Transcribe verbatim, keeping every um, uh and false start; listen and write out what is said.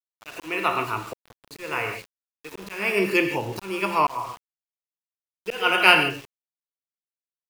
แต่คุณไม่ได้ตอบคำถามผมชื่ออะไรหรือคุณจะให้เงินคืนผมเท่านี้ก็พอเลือกเอาละกัน